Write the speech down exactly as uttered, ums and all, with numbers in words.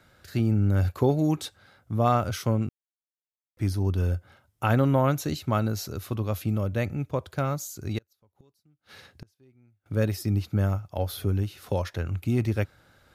Katrin Kohout war schon Episode einundneunzig meines Fotografie neu denken Podcasts, jetzt vor kurzem. Deswegen werde ich sie nicht mehr ausführlich vorstellen und gehe direkt